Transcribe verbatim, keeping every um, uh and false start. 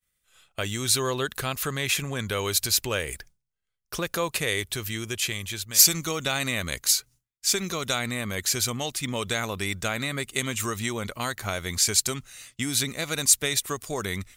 A user alert confirmation window is displayed. Click OK to view the changes made. Cingo Dynamics. Cingo Dynamics is a multimodality dynamic image review and archiving system using evidence-based reporting